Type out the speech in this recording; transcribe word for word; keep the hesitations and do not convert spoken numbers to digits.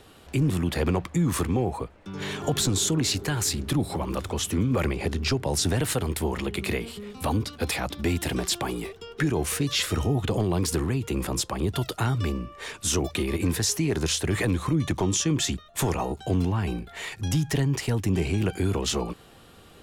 invloed hebben op uw vermogen. Op zijn sollicitatie droeg Juan dat kostuum waarmee hij de job als werfverantwoordelijke kreeg. Want het gaat beter met Spanje. Bureau Fitch verhoogde onlangs de rating van Spanje tot A min. Zo keren investeerders terug en groeit de consumptie, vooral online. Die trend geldt in de hele eurozone.